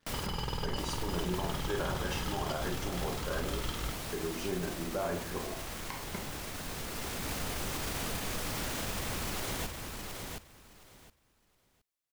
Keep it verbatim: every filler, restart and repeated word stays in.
La question d'un éventuel rattachement à la région Bretagne fait l'objet d'un débat récurrent.